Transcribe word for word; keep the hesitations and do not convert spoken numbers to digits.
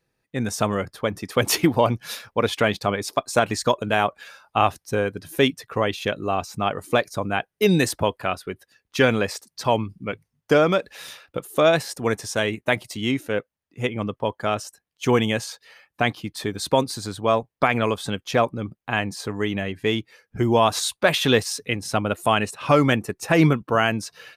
in the summer of twenty twenty-one. What a strange time. It's sadly Scotland out after the defeat to Croatia last night. Reflect on that in this podcast with journalist Tom McDermott. But first, I wanted to say thank you to you for hitting on the podcast, joining us. Thank you to the sponsors as well, Bang and Olufsen of Cheltenham and Serene A V, who are specialists in some of the finest home entertainment brands